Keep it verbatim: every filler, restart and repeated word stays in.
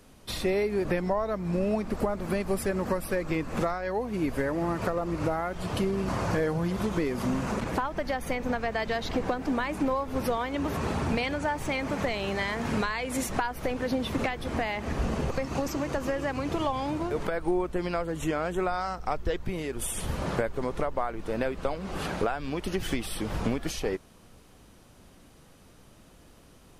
Cheio, demora muito, quando vem você não consegue entrar, é horrível, é uma calamidade que é horrível mesmo. Falta de assento, na verdade, eu acho que quanto mais novo os ônibus, menos assento tem, né? Mais espaço tem pra gente ficar de pé. O percurso muitas vezes é muito longo. Eu pego o terminal de Ângela até Pinheiros, perto do meu trabalho, entendeu? Então lá é muito difícil, muito cheio.